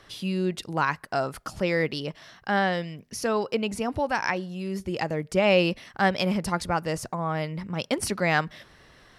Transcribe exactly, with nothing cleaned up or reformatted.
huge lack of clarity. Um, so an example that I used the other day, um, and I had talked about this on my Instagram,